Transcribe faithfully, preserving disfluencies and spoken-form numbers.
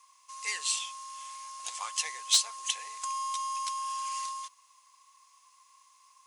is. And if I take it to seventy,